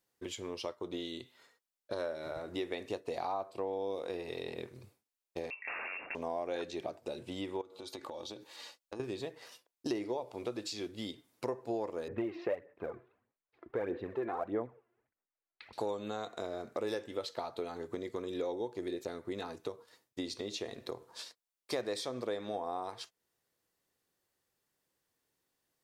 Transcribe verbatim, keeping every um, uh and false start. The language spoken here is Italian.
ci sono un sacco di, eh, di eventi a teatro e, e sonore girate dal vivo, tutte queste cose. Lego appunto ha deciso di proporre dei set per il centenario con eh, relativa scatola, anche quindi con il logo che vedete anche qui in alto, Disney cento, che adesso andremo a